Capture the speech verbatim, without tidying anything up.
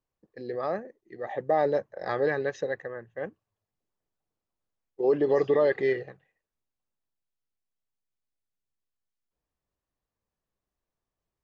اللي معاه يبقى احبها على- اعملها لنفسي انا كمان، فاهم؟ وقول لي برضو رايك ايه يعني.